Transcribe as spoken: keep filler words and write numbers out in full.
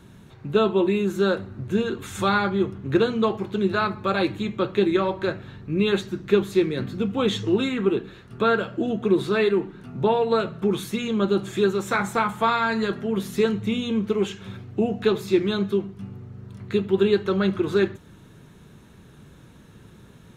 da baliza de Fábio, grande oportunidade para a equipa carioca neste cabeceamento. Depois livre para o Cruzeiro, bola por cima da defesa, Sassá falha por centímetros o cabeceamento que poderia também Cruzeiro